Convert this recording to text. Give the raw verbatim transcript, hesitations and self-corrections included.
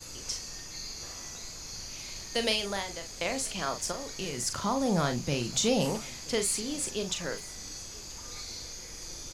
The Mainland Affairs Council is calling on Beijing to cease inter